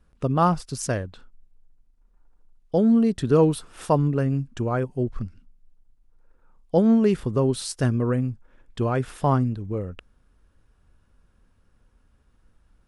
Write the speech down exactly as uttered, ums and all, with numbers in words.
The master said, "Only to those fumbling do I open. Only for those stammering do I find a word."